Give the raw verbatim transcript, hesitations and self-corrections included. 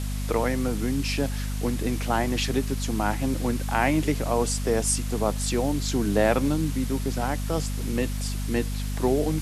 Träume, Wünsche und in kleine Schritte zu machen und eigentlich aus der Situation zu lernen, wie du gesagt hast, mit, mit Pro und